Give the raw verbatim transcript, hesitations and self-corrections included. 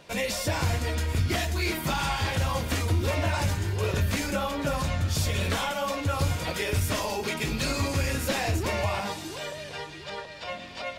It's shining, yet we fight on through the night. Well, if you don't know, shit, and I don't know, I guess all we can do is ask them why.